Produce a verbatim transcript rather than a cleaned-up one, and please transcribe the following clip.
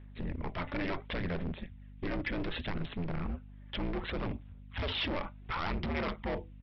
뭐 박근혜 협작이라든지 이런 표현도 쓰지 않았습니다. 종북소동, 사시와 반통일학법